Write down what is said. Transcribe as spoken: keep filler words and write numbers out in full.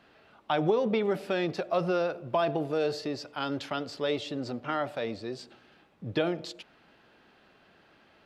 I will be referring to other Bible verses and translations and paraphrases. Don't